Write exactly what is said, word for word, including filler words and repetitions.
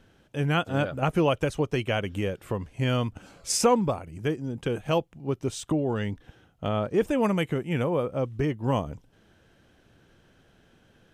And I, yeah. I, I feel like that's what they got to get from him, somebody they, to help with the scoring uh, if they want to make a you know a, a big run.